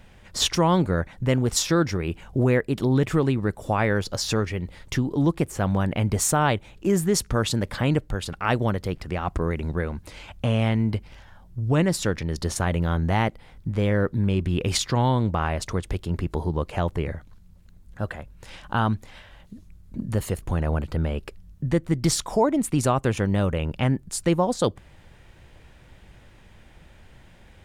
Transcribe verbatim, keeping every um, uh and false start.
stronger than with surgery, where it literally requires a surgeon to look at someone and decide, is this person the kind of person I want to take to the operating room? And when a surgeon is deciding on that, there may be a strong bias towards picking people who look healthier. Okay. Um, the fifth point I wanted to make, that the discordance these authors are noting, and they've also